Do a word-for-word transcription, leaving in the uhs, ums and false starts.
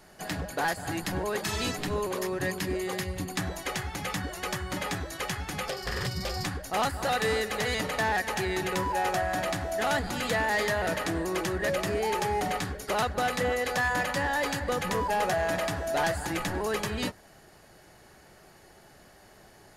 बासी खोजी फोर के असरे नेता के लोगवा रहिया दूर के कबले लगाई भोगवा बासी खोजी